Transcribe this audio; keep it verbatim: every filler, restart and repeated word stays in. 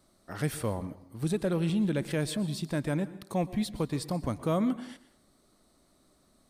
Réforme. Vous êtes à l'origine de la création du site internet campus protestant point com.